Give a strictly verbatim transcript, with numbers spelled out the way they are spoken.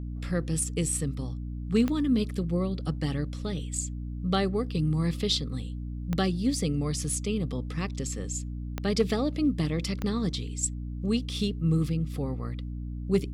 Purpose is simple. We want to make the world a better place by working more efficiently, by using more sustainable practices, by developing better technologies. We keep moving forward with